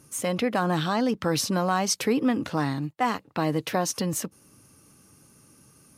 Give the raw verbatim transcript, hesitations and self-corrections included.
centered on a highly personalized treatment plan backed by the trust and support.